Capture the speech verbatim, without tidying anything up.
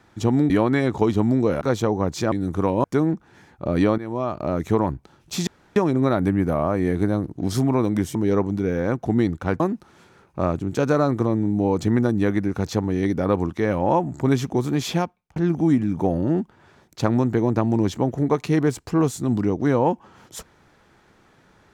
전문 연애 거의 전문가야. 아가씨하고 같이 하는 그런 등 어, 연애와 어, 결혼, 치정 이런 건 안 됩니다. 예, 그냥 웃음으로 넘길 수 있는 여러분들의 고민, 갈등, 아, 좀 짜잘한 그런 뭐 재미난 이야기들 같이 한번 얘기 나눠볼게요. 보내실 곳은 샵 팔구일공, 장문 백 원, 단문 오십 원, 콩과 케이비에스 플러스는 무료고요.